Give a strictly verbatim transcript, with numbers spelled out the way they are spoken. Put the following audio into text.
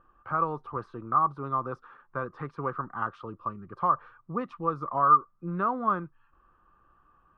pedals, twisting knobs, doing all this, that it takes away from actually playing the guitar, which was our, no one,